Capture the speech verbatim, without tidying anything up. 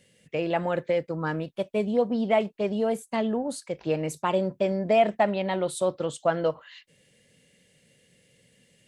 y la muerte de tu mami, que te dio vida y te dio esta luz que tienes para entender también a los otros cuando